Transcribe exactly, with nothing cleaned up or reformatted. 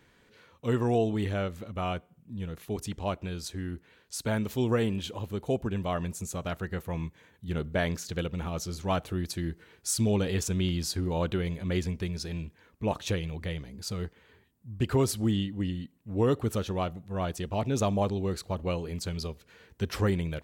Overall, we have about you know forty partners who span the full range of the corporate environments in South Africa, from you know banks, development houses, right through to smaller S M Es who are doing amazing things in blockchain or gaming. So because we we work with such a variety of partners, our model works quite well in terms of the training that